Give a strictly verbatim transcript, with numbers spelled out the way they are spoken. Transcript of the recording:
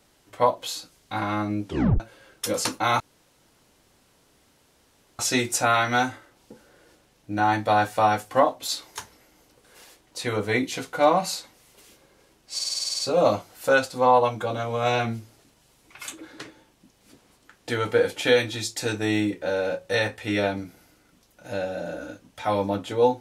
props, and we got some R C timer, nine by five props, two of each of course. So first of all I'm going to um, do a bit of changes to the uh, A P M uh, power module.